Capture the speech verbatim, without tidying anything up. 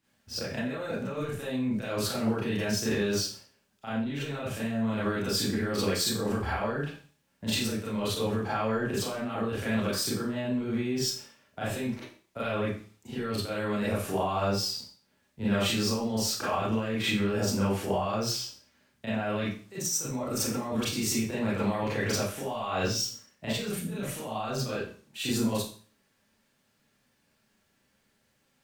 So, and the other, the other thing that was kind of working against it is I'm usually not a fan whenever the superheroes are like super overpowered, and she's like the most overpowered. It's why I'm not really a fan of like Superman movies. I think uh, like heroes better when they have flaws. You know, she's almost godlike. She really has no flaws, and I like it's the more it's like the Marvel versus D C thing. Like the Marvel characters have flaws, and she has a bit of flaws, but she's the most